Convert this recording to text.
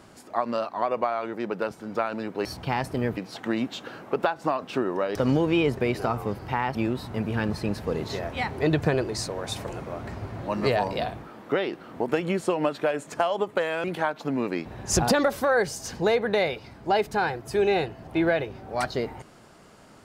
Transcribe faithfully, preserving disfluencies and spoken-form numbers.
on the autobiography, but Dustin Diamond, who plays cast interview Screech, but that's not true, right? The movie is based off of past use and behind-the-scenes footage. Yeah. yeah, independently sourced from the book. Wonderful. Yeah, yeah. Great. Well, thank you so much, guys. Tell the fans you can catch the movie. September first, Labor Day, Lifetime. Tune in. Be ready. Watch it.